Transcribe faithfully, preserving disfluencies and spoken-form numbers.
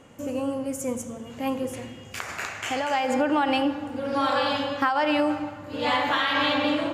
Speaking English since morning. Thank you, sir. Hello guys, good morning. Good morning. How are you? We are fine and you?